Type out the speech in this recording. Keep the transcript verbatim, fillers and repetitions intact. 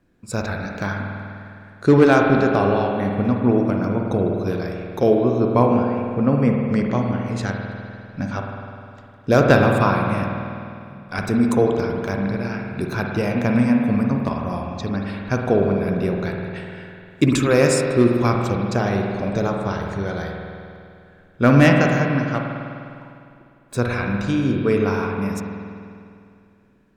สถานการณ์คือเวลาคุณจะต่อรองเนี่ยคุณต้องรู้ก่อนนะว่า goal คืออะไร goal ก็คือเป้าหมายคุณต้องมีมีเป้าหมายให้ชัดนะครับแล้วแต่ละฝ่ายเนี่ยอาจจะมี goal ต่างกันก็ได้หรือขัดแย้งกันไม่งั้นคงไม่ต้องต่อรองใช่ไหมถ้า goal มันอันเดียวกัน interest คือความสนใจของแต่ละฝ่ายคืออะไรแล้วแม้กระทั่งนะครับสถานที่เวลาเนี่ย